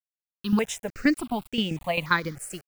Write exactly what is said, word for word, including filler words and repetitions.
in which the principal theme played hide and seek.